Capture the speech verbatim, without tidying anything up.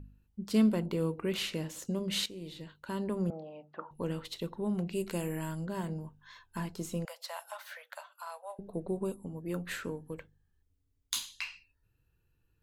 Jemba Deogratius n'omushaija kandi omunyeeto orahukire kuba omugiiga rurangaanwa aha kizinga kya Africa ahabw'obukugu bwe omu by'obushuuburo.